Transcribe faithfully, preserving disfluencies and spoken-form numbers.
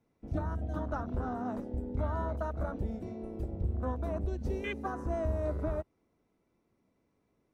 Já não dá mais, volta pra mim. Prometo te fazer feliz.